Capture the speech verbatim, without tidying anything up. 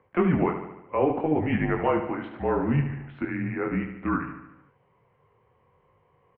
Tell you what, I'll call a meeting at my place tomorrow evening, say at eight thirty.